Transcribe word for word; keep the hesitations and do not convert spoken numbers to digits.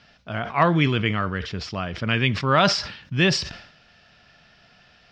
Uh, are we living our richest life? And I think for us, this